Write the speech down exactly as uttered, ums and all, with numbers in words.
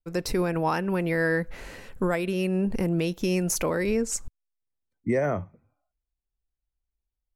the two in one when you're writing and making stories? Yeah.